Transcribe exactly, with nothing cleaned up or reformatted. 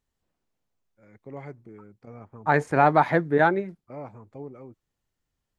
آه، كل واحد ب- بتاع ده، احنا هنطول. عايز تلعبها احب يعني. اه احنا هنطول قوي.